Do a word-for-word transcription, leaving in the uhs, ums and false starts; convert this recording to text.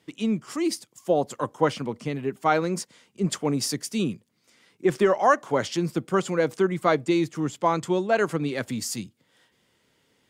increased false or questionable candidate filings in twenty sixteen. If there are questions, the person would have thirty-five days to respond to a letter from the F E C.